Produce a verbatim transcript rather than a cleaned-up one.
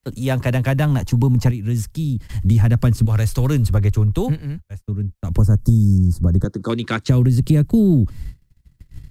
yang kadang-kadang nak cuba mencari rezeki di hadapan sebuah restoran sebagai contoh, mm-hmm. restoran tak puas hati sebab dia kata kau ni kacau rezeki aku.